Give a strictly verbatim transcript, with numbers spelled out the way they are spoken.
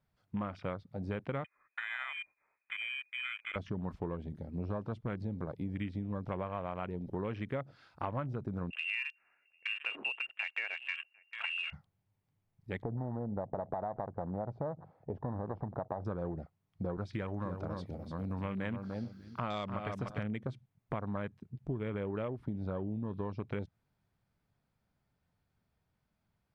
masses, etcètera. Morfològica. Nosaltres, per exemple, i dirigint una altra vegada a l'àrea oncològica, abans d'atendre un... I aquest moment de preparar per canviar-se és quan nosaltres som capaços de veure, veure si hi ha alguna alteració. I normalment, amb aquestes tècniques permet poder veure-ho fins a un o dos o tres